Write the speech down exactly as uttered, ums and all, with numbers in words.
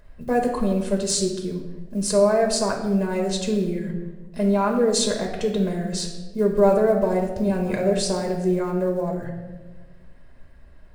by the queen for to seek you, and so I have sought you nigh this two year. And yonder is Sir Ector de Maris, your brother abideth me on the other side of the yonder water.